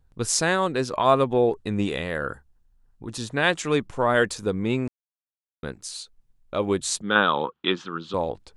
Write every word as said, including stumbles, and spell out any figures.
The sound is audible in the air, which is naturally prior to the mingling, of which smell is the result.